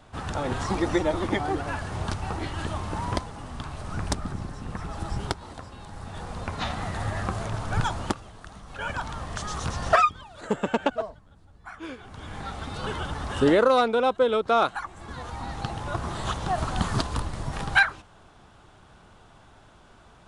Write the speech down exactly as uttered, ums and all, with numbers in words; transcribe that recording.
Anjing gede namanya. Sigue rodando la pelota.